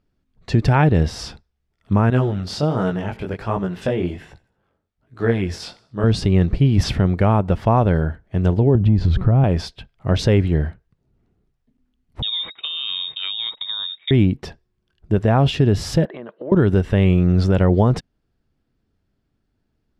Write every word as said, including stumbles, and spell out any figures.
To Titus, mine own son after the common faith, grace, mercy, and peace from God the Father and the Lord Jesus Christ, our Savior. Greet, that thou shouldest set in order the things that are wanted